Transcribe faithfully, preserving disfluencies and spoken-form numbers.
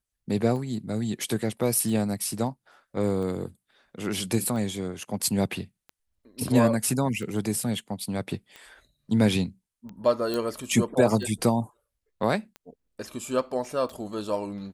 Mais bah oui, bah oui, je te cache pas, s'il y a un accident, euh, je, je descends et je, je continue à pied. S'il y a un Voilà. accident, je, je descends et je continue à pied. Imagine, Bah d'ailleurs, est-ce que tu tu as perds pensé, du temps. Ouais, est-ce que tu as pensé à trouver genre une